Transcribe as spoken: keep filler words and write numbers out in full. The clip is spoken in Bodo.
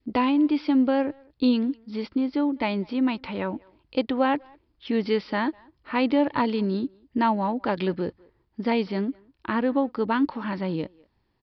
दाइन दिसेम्बर इं जिस्निजौ दाइनजि मायथाइयाव एडवार्ड ह्युजेसआ हायदर आलीनि नाउआव गाग्लोबो, जायजों आरोबाव गोबां खहा जायो।